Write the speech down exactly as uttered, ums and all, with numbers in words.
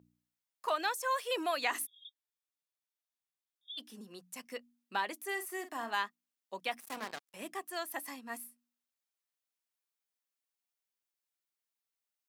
この商品も安い。地域に密着、マルツースーパーはお客様の生活を支えます。